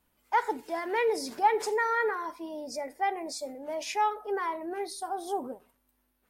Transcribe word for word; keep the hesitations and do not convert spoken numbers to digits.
Ixeddamen zgan ttnaɣen ɣef yizerfan-nsen, maca imεellmen sεuẓẓugen.